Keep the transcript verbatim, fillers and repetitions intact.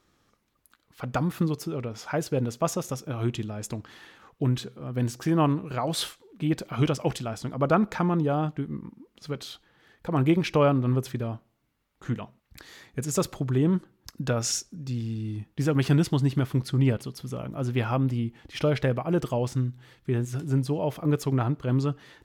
Verdampfen sozusagen, oder das Heißwerden des Wassers, das erhöht die Leistung. Und äh, wenn das Xenon rausgeht, erhöht das auch die Leistung. Aber dann kann man ja, es wird, kann man gegensteuern und dann wird es wieder kühler. Jetzt ist das Problem, dass die, dieser Mechanismus nicht mehr funktioniert sozusagen. Also wir haben die, die Steuerstäbe alle draußen, wir sind so auf angezogener Handbremse,